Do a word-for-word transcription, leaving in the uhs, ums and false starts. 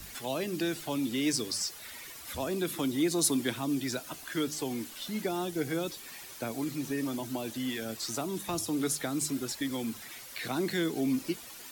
Freunde von Jesus. Freunde von Jesus und wir haben diese Abkürzung K I G A gehört. Da unten sehen wir nochmal die äh, Zusammenfassung des Ganzen. Das ging um Kranke, um